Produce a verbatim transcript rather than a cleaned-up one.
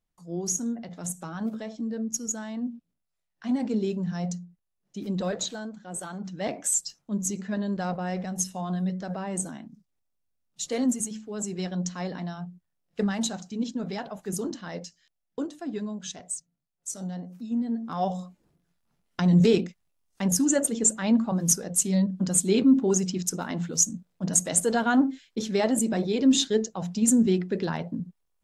Großem, etwas Bahnbrechendem zu sein, einer Gelegenheit, die in Deutschland rasant wächst und Sie können dabei ganz vorne mit dabei sein. Stellen Sie sich vor, Sie wären Teil einer Gemeinschaft, die nicht nur Wert auf Gesundheit und Verjüngung schätzt, sondern Ihnen auch einen Weg, ein zusätzliches Einkommen zu erzielen und das Leben positiv zu beeinflussen. Und das Beste daran, ich werde Sie bei jedem Schritt auf diesem Weg begleiten.